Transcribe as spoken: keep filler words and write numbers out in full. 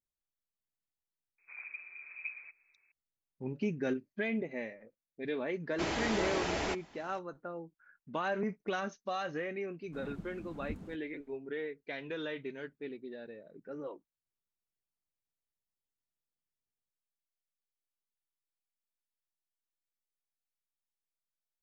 उनकी गर्लफ्रेंड है। मेरे भाई गर्लफ्रेंड है उनकी, क्या बताओ। बारहवीं क्लास पास है नहीं, उनकी गर्लफ्रेंड को बाइक पे लेके घूम रहे, कैंडल लाइट डिनर पे लेके जा रहे हैं यार, गजब।